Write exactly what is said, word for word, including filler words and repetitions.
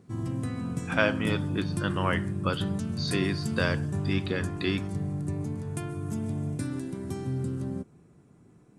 Hamir is annoyed but says that they can take